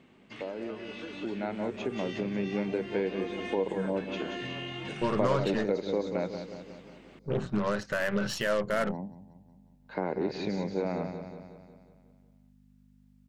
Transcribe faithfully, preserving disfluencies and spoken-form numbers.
Radio, una noche, más de un millón de pesos por noche. Por para noche. Seis personas. Uf, no, está demasiado caro. No, carísimo, o sea.